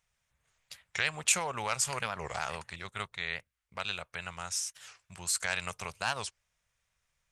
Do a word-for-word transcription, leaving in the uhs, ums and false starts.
Que hay mucho lugar sobrevalorado que yo creo que vale la pena más buscar en otros lados.